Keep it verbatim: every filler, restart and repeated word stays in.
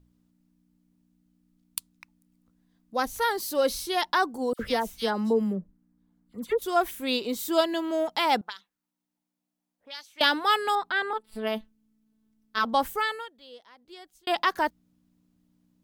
Wasan nsuohye agu hweaseammɔ mu. Ntutuo firi nsuo no mu ɛreba. Hweaseammɔ no ano trɛ. Abɔfra no de adeɛ tire aka